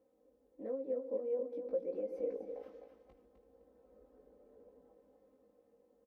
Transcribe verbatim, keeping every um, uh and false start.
Não lhe ocorreu que poderia ser outro.